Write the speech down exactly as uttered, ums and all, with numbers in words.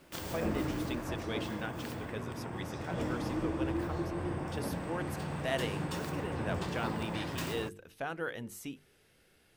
Quite an interesting situation, not just because of some recent controversy, but when it comes to sports betting. Let's get into that with John Levy. He is the founder and C E O